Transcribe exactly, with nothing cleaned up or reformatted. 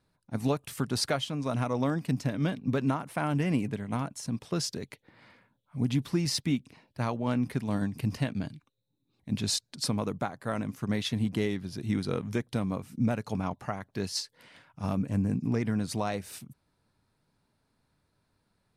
I've looked for discussions on how to learn contentment, but not found any that are not simplistic. Would you please speak to how one could learn contentment? And just some other background information he gave is that he was a victim of medical malpractice, um, and then later in his life